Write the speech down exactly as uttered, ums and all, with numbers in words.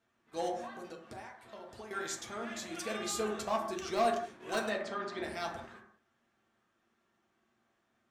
Goal when the back of a player is turned to you, it's got to be so tough to judge when that turn's going to happen.